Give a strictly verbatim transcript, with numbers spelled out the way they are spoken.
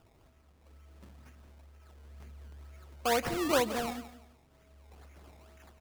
Очень доброе.